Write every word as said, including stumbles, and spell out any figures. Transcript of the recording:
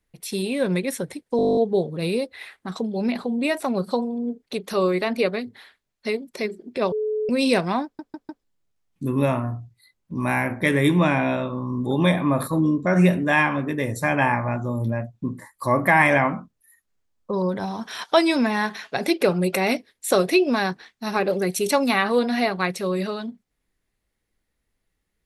trí rồi mấy cái sở thích vô bổ đấy ấy, mà không bố mẹ không biết xong rồi không kịp thời can thiệp ấy, thấy thấy kiểu nguy hiểm lắm. Đúng rồi, mà cái đấy mà bố mẹ mà không phát hiện ra mà cứ để sa đà vào rồi là khó cai lắm. Ừ đó. Ơ nhưng mà bạn thích kiểu mấy cái sở thích mà là hoạt động giải trí trong nhà hơn hay là ngoài trời hơn?